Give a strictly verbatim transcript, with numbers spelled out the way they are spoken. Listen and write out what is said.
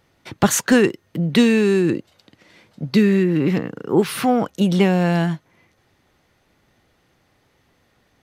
Parce que, de, de, au fond, il... Euh,